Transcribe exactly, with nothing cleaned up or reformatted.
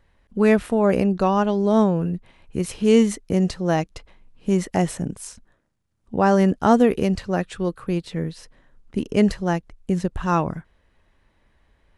Wherefore in God alone is his intellect, his essence, while in other intellectual creatures the intellect is a power.